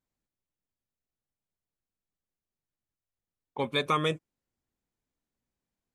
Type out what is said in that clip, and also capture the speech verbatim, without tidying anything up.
completamente.